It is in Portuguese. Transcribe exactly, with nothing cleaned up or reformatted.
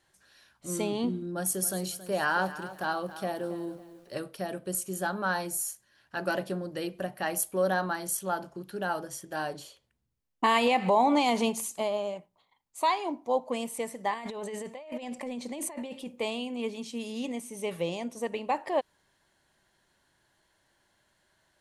um, Sim. umas sessões de teatro e tal. Eu quero, eu quero pesquisar mais. Agora que eu mudei pra cá, explorar mais esse lado cultural da cidade. Aí é bom, né? A gente é, sair um pouco, conhecer a cidade, ou às vezes até eventos que a gente nem sabia que tem, e a gente ir nesses eventos é bem bacana.